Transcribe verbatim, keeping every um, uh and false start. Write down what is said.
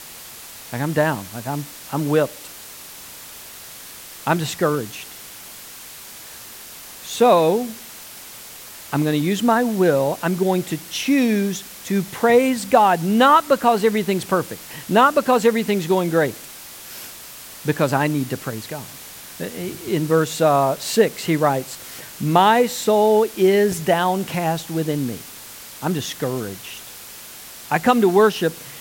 Like I'm down. Like I'm I'm whipped. I'm discouraged. So, I'm going to use my will. I'm going to choose to praise God, not because everything's perfect, not because everything's going great, because I need to praise God. In verse uh, six, he writes, my soul is downcast within me. I'm discouraged. I come to worship